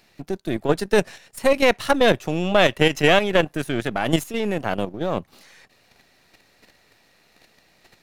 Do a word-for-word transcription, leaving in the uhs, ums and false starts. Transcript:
뜻도 있고 어쨌든 세계 파멸, 종말, 대재앙이란 뜻으로 요새 많이 쓰이는 단어고요.